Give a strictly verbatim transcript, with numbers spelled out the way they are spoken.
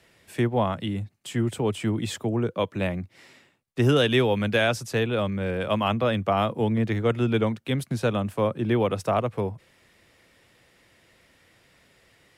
februar i tyve toogtyve i skoleoplæring. Det hedder elever, men der er så tale om, øh, om andre end bare unge. Det kan godt lyde lidt ungt. Gennemsnitsalderen for elever, der starter på